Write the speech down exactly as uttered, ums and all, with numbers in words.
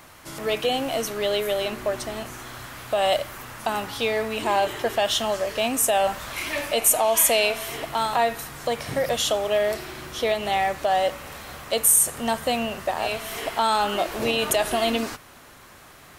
Rigging is really, really important, but um, here we have professional rigging, so it's all safe. Um, I've like hurt a shoulder here and there, but it's nothing bad. Um, we definitely